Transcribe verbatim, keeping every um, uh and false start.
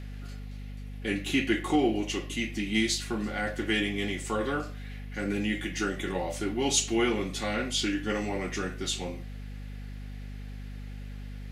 and keep it cool, which will keep the yeast from activating any further, and then you could drink it off. It will spoil in time, so you're going to want to drink this one